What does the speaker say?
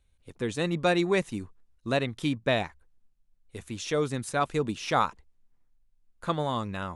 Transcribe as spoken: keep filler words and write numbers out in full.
If there's anybody with you, let him keep back. If he shows himself, he'll be shot. Come along now.